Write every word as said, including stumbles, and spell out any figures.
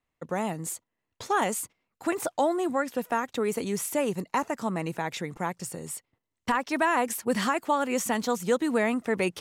brands. Plus, Quince only works with factories that use safe and ethical manufacturing practices. Pack your bags with high-quality essentials you'll be wearing for vacation.